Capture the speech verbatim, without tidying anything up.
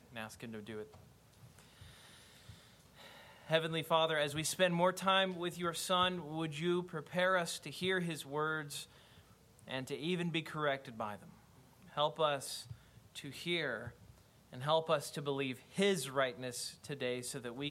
and ask him to do it. Heavenly Father, as we spend more time with your Son, would you prepare us to hear his words and to even be corrected by them? Help us to hear and help us to believe his rightness today so that we